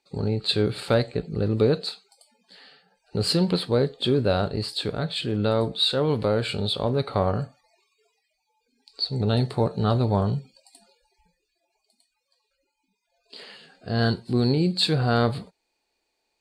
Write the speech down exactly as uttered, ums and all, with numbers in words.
we need to fake it a little bit. And the simplest way to do that is to actually load several versions of the car. So I'm going to import another one. And we need to have